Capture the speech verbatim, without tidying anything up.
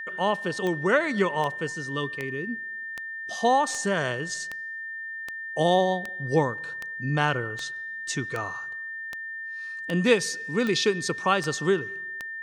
office or where your office is located, Paul says all work matters to God. And this really shouldn't surprise us, really.